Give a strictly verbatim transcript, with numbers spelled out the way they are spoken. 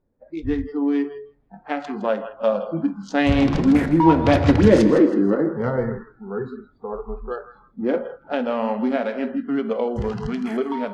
P J to it. Pastor was like, uh, keep it the same. We, we went back because we had erasers, right? Yeah, erasers started from scratch. Yep. And um, we had an M P three of the old version. We literally had